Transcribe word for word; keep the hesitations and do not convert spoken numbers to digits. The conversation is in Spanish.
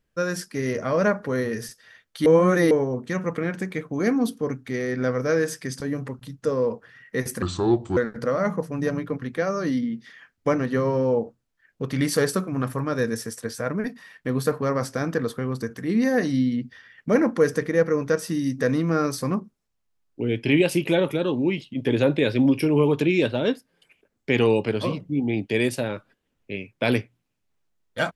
verdad es que ahora pues quiero, quiero proponerte que juguemos porque la verdad es que estoy un poquito estresado por el trabajo, fue un día muy complicado y bueno, yo utilizo esto como una forma de desestresarme. Me gusta jugar bastante los juegos de trivia y bueno, pues te quería preguntar si te animas o no. Eh, trivia, sí, claro, claro. Uy, interesante. Hace mucho no juego trivia, ¿sabes? Pero, pero sí, Oh, sí, me interesa. Eh, dale.